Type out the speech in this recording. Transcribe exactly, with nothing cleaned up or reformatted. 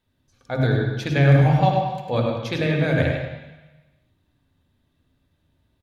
Either Chile Rojo or Chile Verde.